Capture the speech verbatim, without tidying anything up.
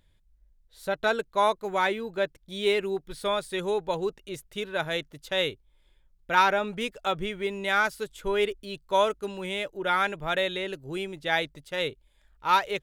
Shuttlecock वायुगतिकीय रूपसँ सेहो बहुत स्थिर रहैत छै, प्रारम्भिक अभिविन्यास छोड़ि ई कॉर्क मुँहेँ उड़ान भरय लेल घूमि जाइत छै आ एकटा स्थिर गतिसँ घूमैत छै।